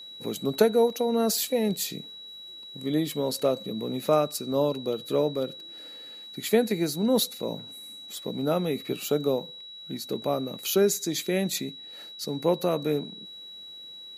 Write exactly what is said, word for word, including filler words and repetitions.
No tego uczą nas święci. Mówiliśmy ostatnio, Bonifacy, Norbert, Robert. Tych świętych jest mnóstwo. Wspominamy ich pierwszego listopada. Wszyscy święci są po to, aby